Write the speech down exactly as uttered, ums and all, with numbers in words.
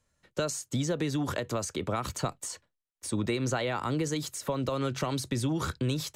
dass dieser Besuch etwas gebracht hat. Zudem sei er angesichts von Donald Trumps Besuch nicht